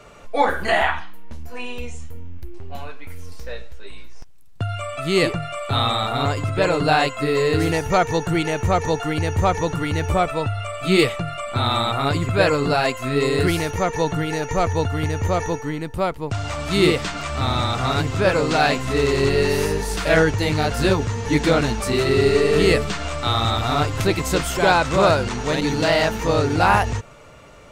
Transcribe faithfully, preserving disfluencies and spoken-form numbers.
Order now! Please? Only because you said please. Yeah, uh-huh, you better like this. Green and purple, green and purple, green and purple, green and purple. Yeah, uh-huh, you better like this. Green and purple, green and purple, green and purple, green and purple. Yeah, uh-huh, you better like this. Everything I do, you're gonna dig. Yeah, uh-huh, click and subscribe button when you laugh a lot.